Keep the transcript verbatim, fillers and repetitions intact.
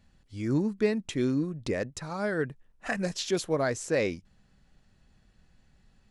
You've been too dead tired. And that's just what I say.